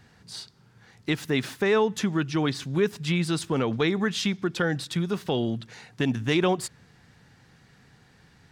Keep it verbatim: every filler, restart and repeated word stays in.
If they failed to rejoice with Jesus when a wayward sheep returns to the fold, then they don't